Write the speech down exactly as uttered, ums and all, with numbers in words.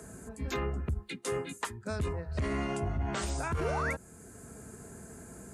'cause it's